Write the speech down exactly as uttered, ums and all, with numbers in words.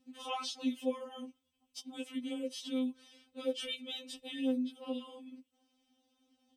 lastly, for um, with regards to uh, treatment and um,